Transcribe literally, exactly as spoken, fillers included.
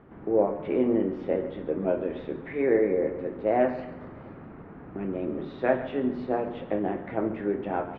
walked in and said to the Mother Superior at the desk, "My name is such and such, and I've come to adopt